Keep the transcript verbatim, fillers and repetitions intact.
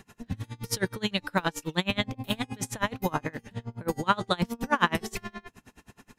circling across land and beside water where wildlife thrives,